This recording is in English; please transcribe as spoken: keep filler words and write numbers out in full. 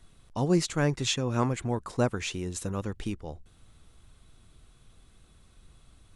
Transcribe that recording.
always trying to show how much more clever she is than other people.